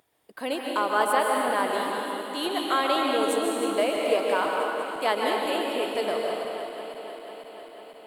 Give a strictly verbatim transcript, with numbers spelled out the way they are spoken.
खणीत आवाजात म्हणाली, तीन आणे मोजून दिलंय त्येका, त्यांनी ते घेतलं.